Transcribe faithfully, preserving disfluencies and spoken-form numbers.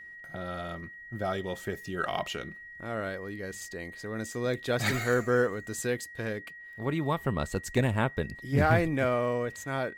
um, valuable fifth year option. All right, well, you guys stink. So we're going to select Justin Herbert with the sixth pick. What do you want from us? That's going to happen. Yeah, I know. It's not